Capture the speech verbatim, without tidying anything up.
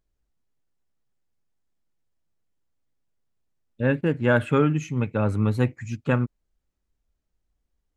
Evet, evet, ya şöyle düşünmek lazım. Mesela küçükken